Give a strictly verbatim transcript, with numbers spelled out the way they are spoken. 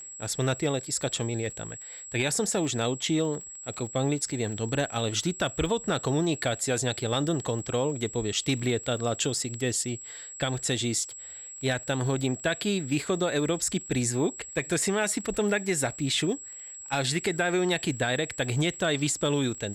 Aspoň na tie letiska, čo my lietame. Tak ja som sa už naučil, ako po anglicky viem dobre, ale vždy tá prvotná komunikácia z nejaký London Control, kde povieš typ lietadla, čo si, kde si, kam chceš ísť. Ja tam hodím taký východoeurópsky prízvuk, tak to si ma asi potom da kde zapíšu. A vždy, keď dávajú nejaký direct, tak hneď to aj vyspelujú ten